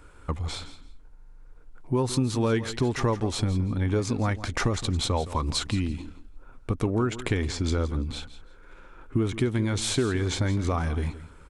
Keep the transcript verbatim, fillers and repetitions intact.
Wilson's leg still troubles him, and he doesn't like to trust himself on ski. But the worst case is Evans, who is giving us serious anxiety.